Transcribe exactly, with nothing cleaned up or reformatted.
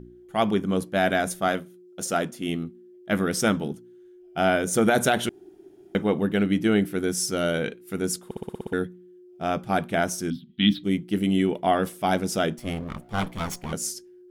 probably the most badass five-a-side team ever assembled. Uh, so that's actually like what we're going to be doing for this uh, for this uh, podcast is basically giving you our five-a-side team of podcast guests